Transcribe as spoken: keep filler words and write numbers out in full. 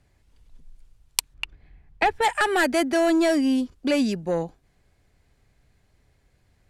Eƒe amadedewo nye ɣi kple yibɔ.